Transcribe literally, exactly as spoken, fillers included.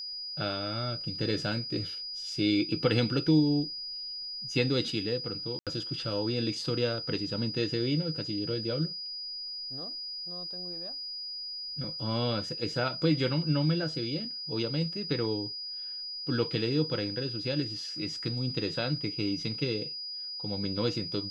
Ah, qué interesante. Sí, y por ejemplo, tú, siendo de Chile, de pronto has escuchado bien la historia precisamente de ese vino, el Casillero del Diablo. ¿No? No tengo idea. No, ah, esa, esa- pues yo no, no me la sé bien, obviamente, pero por lo que he leído por ahí en redes sociales es, es que es muy interesante, que dicen que como mil novecientos